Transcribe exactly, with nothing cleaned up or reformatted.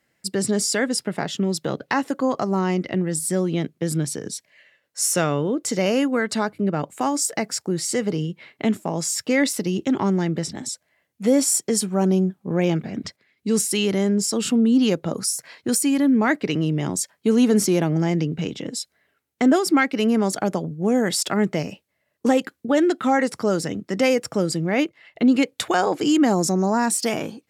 Business service professionals build ethical, aligned, and resilient businesses. So today we're talking about false exclusivity and false scarcity in online business. This is running rampant. You'll see it in social media posts. You'll see it in marketing emails. You'll even see it on landing pages. And those marketing emails are the worst, aren't they? Like when the card is closing, the day it's closing, right? And you get twelve emails on the last day.